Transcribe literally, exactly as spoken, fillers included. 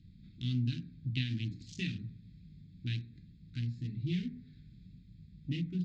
on that damaged cell, like I said here. Next